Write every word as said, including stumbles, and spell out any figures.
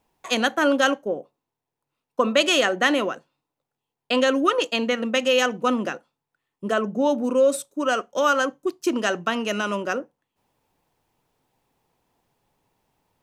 e natal ngal ko ko mbegeyal danewal e ngal woni e nder mbegeyal gongal ngal goobu ros kural olal kuccitngal bange nanongal